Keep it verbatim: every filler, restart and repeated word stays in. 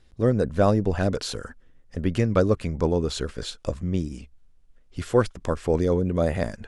Learn that valuable habit, sir, and begin by looking below the surface of me." He forced the portfolio into my hand.